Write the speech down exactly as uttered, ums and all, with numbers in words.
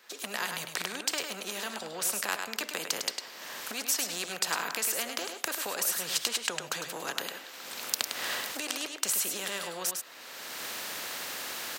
in eine Blüte in ihrem Rosengarten gebettet, wie zu jedem Tagesende, bevor es richtig dunkel wurde. Wie liebte sie ihre Rosen.